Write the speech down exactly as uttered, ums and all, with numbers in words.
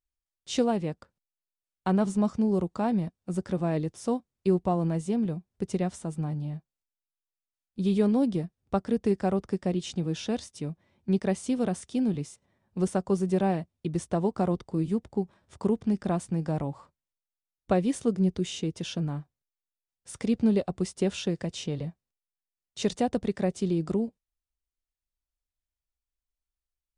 Человек. Она взмахнула руками, закрывая лицо, и упала на землю, потеряв сознание. Ее ноги, покрытые короткой коричневой шерстью, некрасиво раскинулись, высоко задирая и без того короткую юбку в крупный красный горох. Повисла гнетущая тишина. Скрипнули опустевшие качели. Чертята прекратили игру,